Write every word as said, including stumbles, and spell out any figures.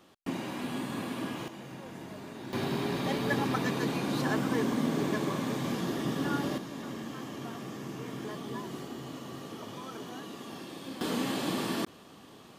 Ganda nga maganda dito sa ano eh. Maganda mo.